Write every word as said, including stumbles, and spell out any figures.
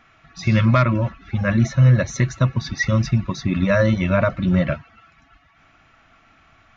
Sin embargo, finalizan en la sexta posición sin posibilidad de llegar a Primera.